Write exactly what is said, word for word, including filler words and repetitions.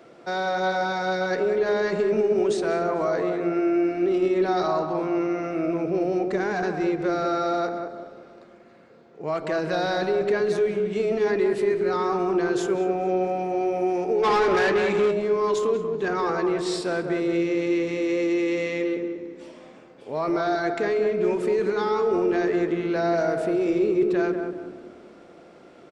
إله موسى وإني لأظنه كاذبا وكذلك زين لفرعون سوء عمله وصد عن السبيل وما كيد فرعون إلا في تب